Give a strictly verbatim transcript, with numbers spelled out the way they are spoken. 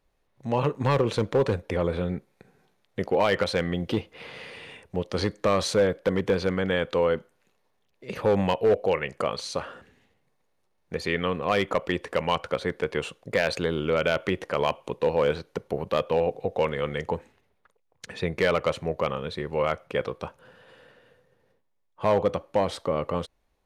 mahdollisen potentiaalisen niin kuin aikaisemminkin, mutta sitten taas se, että miten se menee toi homma Oconin kanssa, niin siinä on aika pitkä matka sitten, että jos Gaslylle lyödään pitkä lappu tuohon ja sitten puhutaan, että Oconi on niin kuin siinä kelkas mukana, niin siinä voi äkkiä tota, haukata paskaa kanssa.